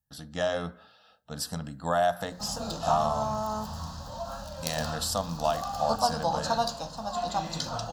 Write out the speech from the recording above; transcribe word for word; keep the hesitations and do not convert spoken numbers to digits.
ago, but it's going to be graphics. Um, and there's some light parts in it. But